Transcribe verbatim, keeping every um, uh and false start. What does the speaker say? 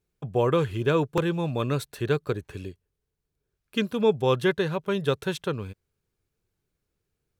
ବଡ଼ ହୀରା ଉପରେ ମୋ ମନ ସ୍ଥିର କରିଥିଲି, କିନ୍ତୁ ମୋ ବଜେଟ୍ ଏହା ପାଇଁ ଯଥେଷ୍ଟ ନୁହେଁ।